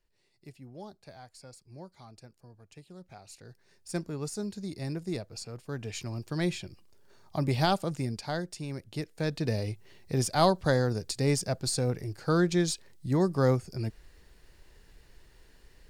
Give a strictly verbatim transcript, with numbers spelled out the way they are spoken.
If you want to access more content from a particular pastor, simply listen to the end of the episode for additional information. On behalf of the entire team at Get Fed Today, it is our prayer that today's episode encourages your growth in the